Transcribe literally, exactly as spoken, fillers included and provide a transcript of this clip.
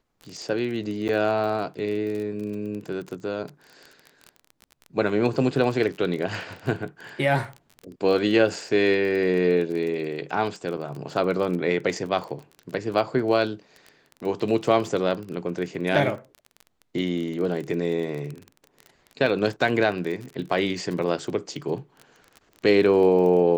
Quizá viviría en... ta, ta, ta, ta. Bueno, a mí me gusta mucho la música electrónica. Ya. Podría ser eh, Ámsterdam, o sea, perdón, eh, Países Bajos. En Países Bajos igual me gustó mucho Ámsterdam, lo encontré genial. Claro. Y bueno, ahí tiene... Claro, no es tan grande el país, en verdad, es súper chico. Pero,